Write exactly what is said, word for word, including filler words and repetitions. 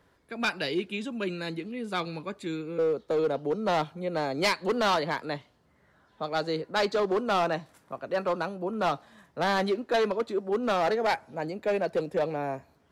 Các bạn để ý ký giúp mình là những cái dòng mà có trừ từ là bốn N, như là nhạc bốn N chẳng hạn này, hoặc là gì đai châu bốn N này, hoặc là đen rau nắng bốn N, là những cây mà có chữ bốn N đấy các bạn, là những cây là thường thường là